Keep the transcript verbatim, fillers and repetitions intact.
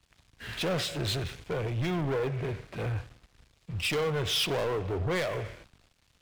just as if uh, you read that uh, Jonah swallowed the whale,